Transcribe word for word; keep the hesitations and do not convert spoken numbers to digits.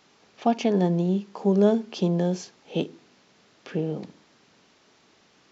fortunately cooler kinder heads prevailed